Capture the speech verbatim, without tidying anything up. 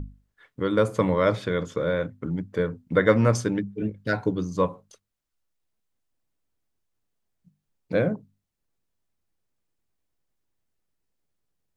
بيقول لي لسه ما غيرش غير سؤال في الميد تيرم، ده جاب نفس الميد تيرم بتاعكم بالظبط. ايه؟